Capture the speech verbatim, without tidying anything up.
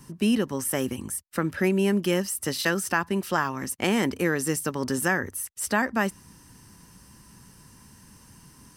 Beatable savings, from premium gifts to show-stopping flowers and irresistible desserts. Start by